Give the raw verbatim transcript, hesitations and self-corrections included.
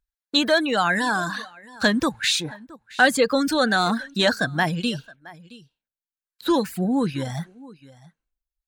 你的女儿啊，很懂事，而且工作呢也很卖力，做服务员。